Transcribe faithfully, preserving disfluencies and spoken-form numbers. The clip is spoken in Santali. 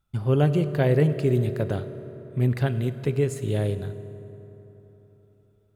ᱦᱚᱞᱟᱜᱮ ᱠᱟᱭᱨᱟᱧ ᱠᱤᱨᱤᱧ ᱟᱠᱟᱫᱟ ᱢᱮᱱᱠᱷᱟᱱ ᱱᱤᱛ ᱛᱮᱜᱮ ᱥᱮᱭᱟᱭᱮᱱᱟ ᱾